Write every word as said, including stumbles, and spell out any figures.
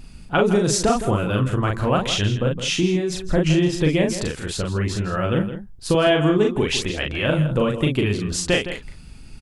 I was going to stuff one of them for my collection, but she is prejudiced against it for some reason or other, so I have relinquished the idea, though I think it is a mistake.